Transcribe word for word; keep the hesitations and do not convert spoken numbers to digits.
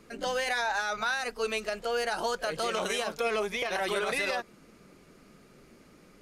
Me encantó ver a, a Marco y me encantó ver a Jota todos los días. Todos los días, pero yo no sé.